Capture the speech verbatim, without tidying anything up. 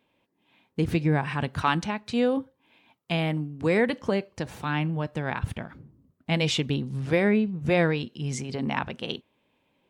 They figure out how to contact you and where to click to find what they're after. And it should be very, very easy to navigate.